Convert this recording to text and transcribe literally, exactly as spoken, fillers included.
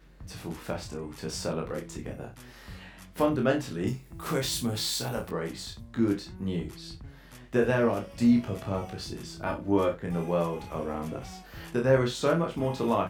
beautiful festival to celebrate together. Fundamentally, Christmas celebrates good news, that there are deeper purposes at work in the world around us, that there is so much more to life